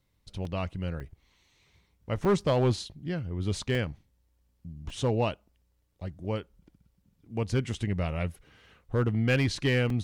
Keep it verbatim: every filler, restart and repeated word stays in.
Festival documentary. My first thought was, yeah, it was a scam. So what? Like, what? What's interesting about it? I've heard of many scams